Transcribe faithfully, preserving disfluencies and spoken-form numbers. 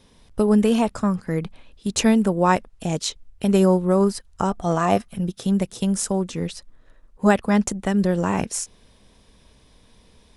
But when they had conquered, he turned the white edge, and they all rose up alive and became the king's soldiers, who had granted them their lives.